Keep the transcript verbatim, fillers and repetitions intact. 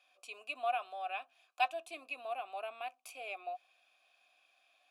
tim gimoro amora kata otim gimoro amora matemo